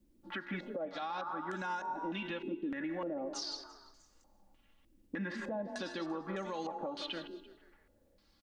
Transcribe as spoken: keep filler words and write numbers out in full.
masterpiece by God, but you're not any different than anyone else. In the sense that there will be a roller coaster,